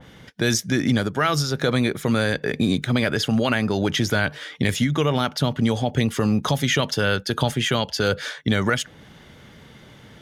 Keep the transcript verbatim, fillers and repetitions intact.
There's the, you know, the browsers are coming from a coming at this from one angle, which is that, you know, if you've got a laptop and you're hopping from coffee shop to, to coffee shop to, you know, restaurant